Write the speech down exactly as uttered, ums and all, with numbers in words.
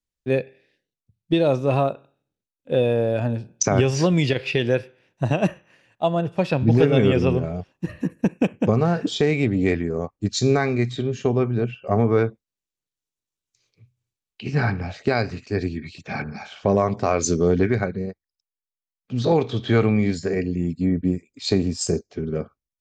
Ve biraz daha, eee, hani, Sert. yazılamayacak şeyler Hı hı. Ama, hani, paşam bu kadarını Bilemiyorum yazalım. ya. Bana şey gibi geliyor, içinden geçirmiş olabilir ama böyle "Giderler, geldikleri gibi giderler." falan tarzı böyle bir, hani, zor tutuyorum yüzde elliyi gibi bir şey hissettirdi.